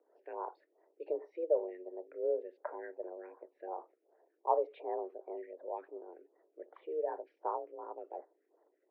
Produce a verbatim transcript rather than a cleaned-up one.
stops. You can see the wind, and the groove is carved in the rock itself. All these channels that Andrea is walking on were chewed out of solid lava by